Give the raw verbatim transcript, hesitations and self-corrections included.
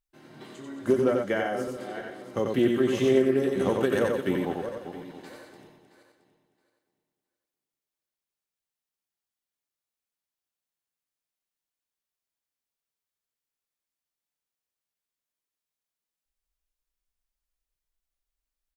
Good luck, guys. Hope you appreciated it and hope it helped people.